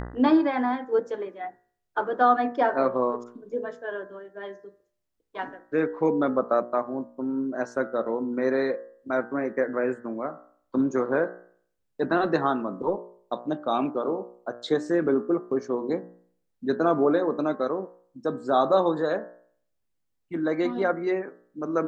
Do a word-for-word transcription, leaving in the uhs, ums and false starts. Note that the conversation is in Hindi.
नहीं रहना है तो वो चले जाए। अब बताओ मैं क्या करूं, मुझे मशवरा दो गाइस, तो क्या कर। देखो मैं बताता हूँ, तुम ऐसा करो, मेरे मैं तुम्हें एक एडवाइस दूंगा, तुम जो है इतना ध्यान मत दो, अपना काम करो अच्छे से, बिल्कुल खुश होगे, जितना बोले उतना करो। जब ज्यादा हो जाए कि लगे कि अब ये मतलब